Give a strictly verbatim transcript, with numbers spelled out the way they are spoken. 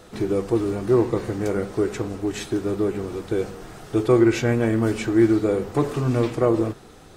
Da poduzmemo bilo kakve mjere koje će omogućiti da dođemo do, te, do tog rješenja, imajući u vidu da je potpuno neopravdano.